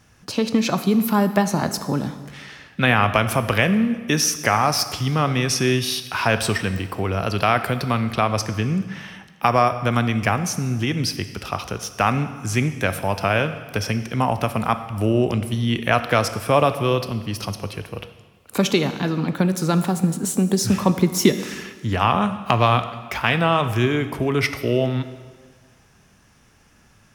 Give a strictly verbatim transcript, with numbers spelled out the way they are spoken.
Technisch auf jeden Fall besser als Kohle. Naja, beim Verbrennen ist Gas klimamäßig halb so schlimm wie Kohle. Also da könnte man klar was gewinnen. Aber wenn man den ganzen Lebensweg betrachtet, dann sinkt der Vorteil. Das hängt immer auch davon ab, wo und wie Erdgas gefördert wird und wie es transportiert wird. Verstehe. Also man könnte zusammenfassen, es ist ein bisschen kompliziert. Ja, aber keiner will Kohlestrom